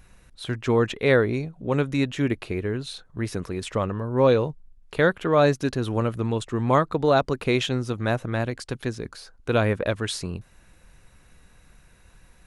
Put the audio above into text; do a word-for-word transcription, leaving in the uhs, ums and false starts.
Sir George Airy, one of the adjudicators, recently Astronomer Royal, characterized it as one of the most remarkable applications of mathematics to physics that I have ever seen.